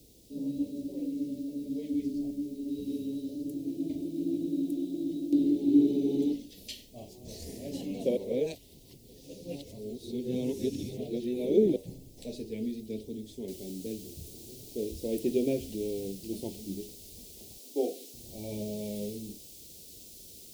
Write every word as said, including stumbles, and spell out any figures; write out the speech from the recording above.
Ah, c'était la musique d'introduction, elle est quand même belle. Ça, ça aurait été dommage de, de s'en priver. Bon. Euh...